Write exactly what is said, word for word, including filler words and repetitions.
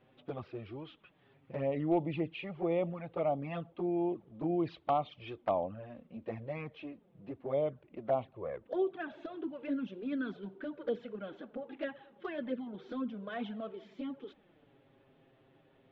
pela Sejusp, é, e o objetivo é monitoramento do espaço digital, né? Internet, Deep Web e Dark Web. Outra ação do governo de Minas no campo da segurança pública foi a devolução de mais de novecentos